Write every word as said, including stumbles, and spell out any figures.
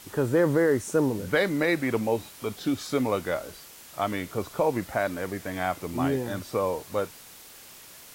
Because they're very similar. They may be the most, the two similar guys. I mean, because Kobe patented everything after Mike. Yeah. And so, but